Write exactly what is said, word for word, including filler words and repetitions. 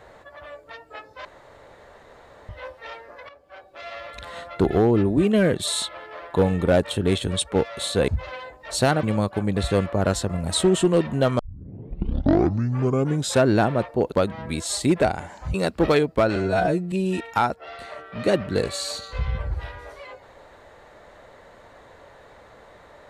To all winners, congratulations po sa sana yung mga kombinasyon para sa mga susunod na mga maraming maraming salamat po pagbisita. Ingat po kayo palagi at God bless.